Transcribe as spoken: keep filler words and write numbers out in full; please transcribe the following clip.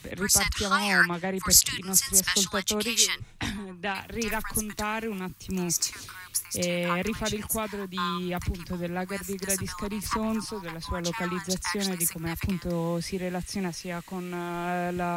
ripartiamo magari per i nostri ascoltatori da riraccontare un attimo, eh, rifare il quadro di appunto del lager di Gradisca d'Isonzo, della sua localizzazione, di come appunto si relaziona sia con uh, la